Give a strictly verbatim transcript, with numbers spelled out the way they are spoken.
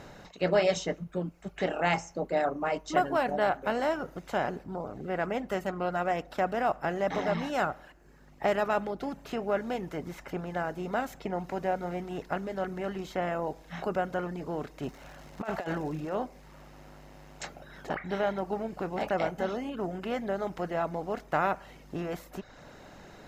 perché poi esce tutto, tutto il resto che ormai c'è Ma nel guarda, mondo. all'e- cioè, mo, veramente sembra una vecchia, però all'epoca mia eravamo tutti ugualmente discriminati. I maschi non potevano venire, almeno al mio liceo, coi pantaloni corti, manca a luglio, cioè, dovevano comunque Eh, portare i eh, pantaloni lunghi e noi non potevamo portare i vestiti.